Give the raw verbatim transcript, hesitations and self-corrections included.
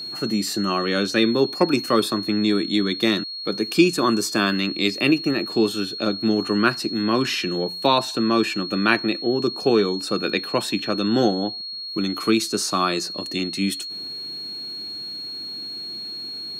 for these scenarios, they will probably throw something new at you again. But the key to understanding is anything that causes a more dramatic motion or a faster motion of the magnet or the coil so that they cross each other more will increase the size of the induced